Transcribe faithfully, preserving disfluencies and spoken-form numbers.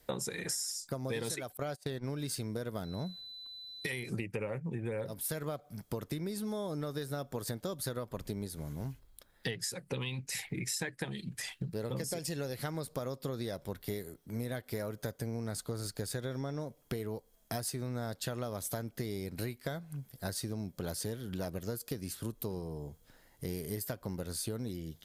Entonces... Como dice sí. la frase, nullis in verba, ¿no? Eh, literal, literal. Observa por ti mismo, no des nada por sentado, observa por ti mismo, ¿no? Exactamente, exactamente. Pero Entonces, ¿qué tal si lo dejamos para otro día? Porque mira que ahorita tengo unas cosas que hacer, hermano, pero ha sido una charla bastante rica, ha sido un placer. La verdad es que disfruto eh, esta conversación y